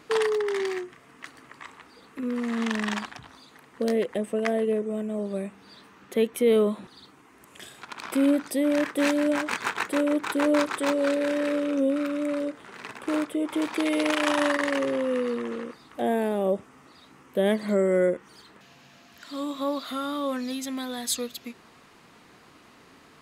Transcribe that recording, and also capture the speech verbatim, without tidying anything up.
Mm. Wait, I forgot to get run over. Take two. Do do do do do do do do do do. Ow, that hurt. Ho ho ho! And these are my last words.